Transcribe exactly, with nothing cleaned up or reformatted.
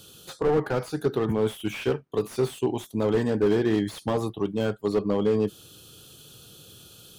провокации, которые наносят ущерб процессу установления доверия и весьма затрудняют возобновление